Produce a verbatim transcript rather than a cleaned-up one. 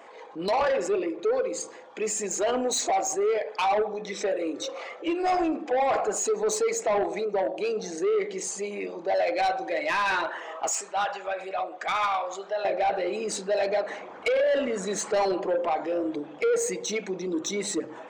Nós, eleitores, precisamos fazer algo diferente. E não importa se você está ouvindo alguém dizer que se o delegado ganhar, a cidade vai virar um caos, o delegado é isso, o delegado... Eles estão propagando esse tipo de notícia